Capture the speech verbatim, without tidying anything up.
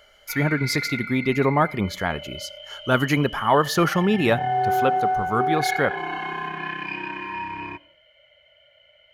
three sixty degree digital marketing strategies, leveraging the power of social media to flip the proverbial script.